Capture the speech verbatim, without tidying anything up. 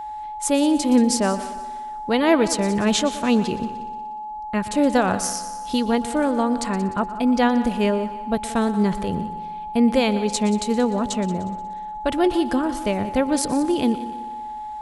saying to himself, "When I return, I shall find you." After thus, he went for a long time up and down the hill, but found nothing, and then returned to the watermill. But when he got there, there was only an